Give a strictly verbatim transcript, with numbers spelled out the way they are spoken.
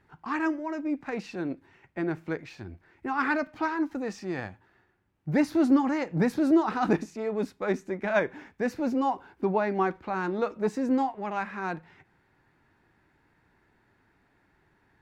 I don't want to be patient in affliction. You know, I had a plan for this year. This was not it. This was not how this year was supposed to go. This was not the way my plan looked. This is not what I had